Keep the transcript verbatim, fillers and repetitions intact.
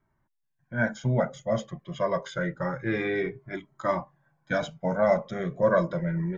Üheks uueks vastutusalaks sai ka E E L K diasporaatöö korraldamine,